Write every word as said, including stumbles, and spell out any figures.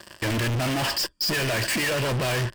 Ja, denn man macht sehr leicht Fehler dabei.